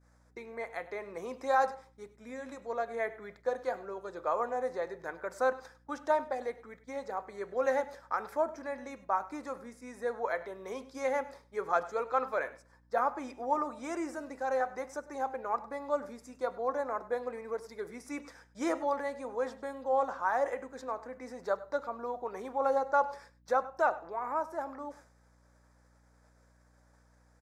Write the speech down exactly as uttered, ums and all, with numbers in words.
Meeting में attend नहीं थे आज, ये क्लियरली बोला गया है ट्वीट करके। हम लोगों का जो गवर्नर है जयदीप धनखड़ सर कुछ टाइम पहले एक ट्वीट किए हैं जहां पे ये बोले हैं अनफॉर्चुनेटली बाकी जो वीसीज है वो अटेंड नहीं किए हैं ये वर्चुअल कॉन्फ्रेंस, जहां पे वो लोग ये रीजन दिखा रहे हैं। आप देख सकते हैं यहाँ पे नॉर्थ बंगाल वीसी क्या बोल रहे हैं, नॉर्थ बंगाल यूनिवर्सिटी के वीसी ये बोल रहे हैं कि waste Bengal higher education authority से जब तक हम लोगों को नहीं बोला जाता, जब तक वहां से हम लोग